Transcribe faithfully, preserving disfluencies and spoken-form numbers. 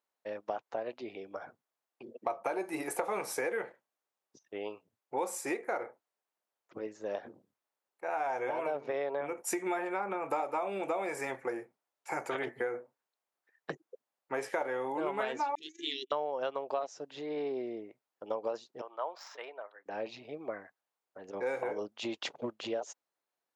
É batalha de rima. Batalha de rima? Você tá falando sério? Sim. Você, cara? Pois é. Caramba. Nada a ver, né? Não consigo imaginar, não. Dá, dá, um, dá um exemplo aí. Tô brincando. Mas, cara, eu não, não imaginava. Mas, eu, não, eu não gosto de... Eu não gosto de, eu não sei, na verdade, rimar. Mas eu uhum. falo de, tipo, de